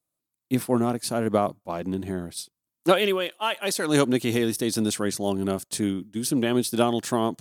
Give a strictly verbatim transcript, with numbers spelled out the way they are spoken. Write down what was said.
if we're not excited about Biden and Harris. No, anyway, I, I certainly hope Nikki Haley stays in this race long enough to do some damage to Donald Trump